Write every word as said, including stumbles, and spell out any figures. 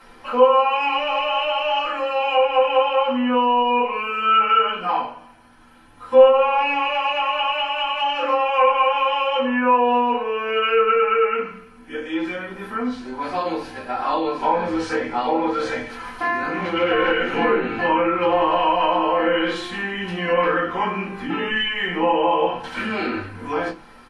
Is there any difference? It was almost, uh, almost, almost the same. Almost the same. Signor continua.